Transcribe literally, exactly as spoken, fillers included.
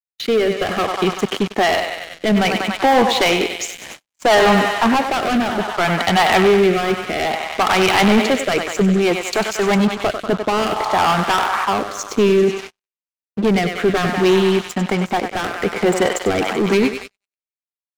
shears that help you to keep it in like four shapes. So I have that one at the front and I, I really like it, but I, I noticed like some weird stuff. So when you put the bark down, that helps to, you know, prevent weeds and things like that because it's like loose.